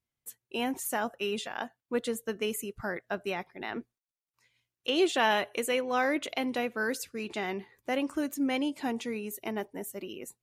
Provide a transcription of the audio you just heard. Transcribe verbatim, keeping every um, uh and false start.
and South Asia, which is the Desi part of the acronym. Asia is a large and diverse region that includes many countries and ethnicities.